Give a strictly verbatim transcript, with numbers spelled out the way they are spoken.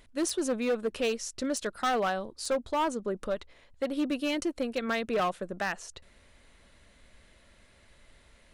This was a view of the case, to Mister Carlyle, so plausibly put that he began to think it might be all for the best.